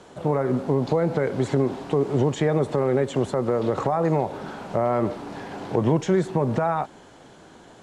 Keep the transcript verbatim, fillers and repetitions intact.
Poenta, mislim, to zvuči jednostavno i nećemo sad da hvalimo. Odlučili smo da